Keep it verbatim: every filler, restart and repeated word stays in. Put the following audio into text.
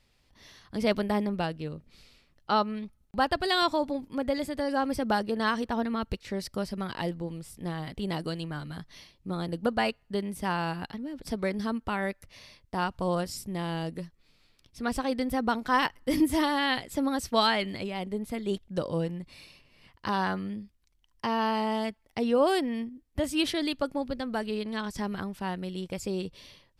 Ang saya puntahan ng Baguio. Um, bata pa lang ako, madalas na talaga kami sa Baguio. Nakakita ko ng mga pictures ko sa mga albums na tinago ni Mama. Mga nagbabike dun sa, ano ba, sa Burnham Park. Tapos, nag, sumasakay dun sa bangka, dun sa, sa mga swan. Ayan, dun sa lake doon. Um, at, ayun. Tapos usually, pag pupunta ng Baguio, yun nga kasama ang family. Kasi,